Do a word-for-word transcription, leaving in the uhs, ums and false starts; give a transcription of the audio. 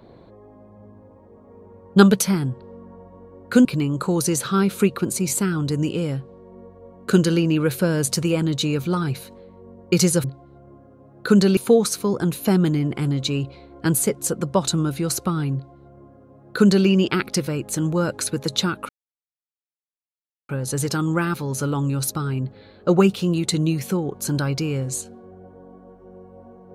Number ten. Kundalini causes high-frequency sound in the ear. Kundalini refers to the energy of life. It is a Kundalini forceful and feminine energy and sits at the bottom of your spine. Kundalini activates and works with the chakras as it unravels along your spine, awaking you to new thoughts and ideas.